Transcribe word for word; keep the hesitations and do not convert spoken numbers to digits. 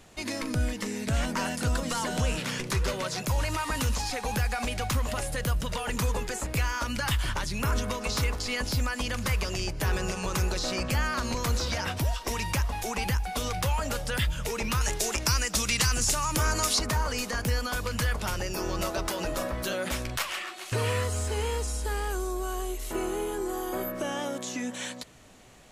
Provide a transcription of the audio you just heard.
뜨거워진 우리 맘을 눈치채고 가감히도 푸른파스텔 덮어버린 붉은빛의 감다. 아직 마주보기 쉽지 않지만 이런 배경이 있다면 눈무는 것이 가문이야. 우리가 우리라 둘러보인 것들 우리만의 우리 안에 둘이라는 섬 한없이 달리다 드넓은 들판에 누워 녹아보는 것들. This is how I feel about you.